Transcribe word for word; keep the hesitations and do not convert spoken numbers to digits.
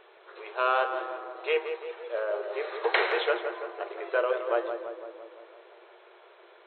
We had game, uh, game position, as you can imagine.